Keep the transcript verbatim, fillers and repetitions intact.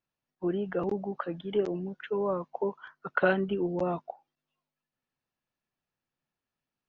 buri gahugu kagire umuco wako akandi uwako